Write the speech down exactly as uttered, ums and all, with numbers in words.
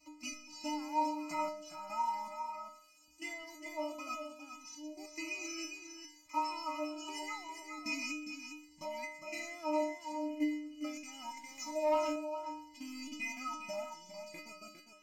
地上山，叫我们数地堂兄弟，没有没有。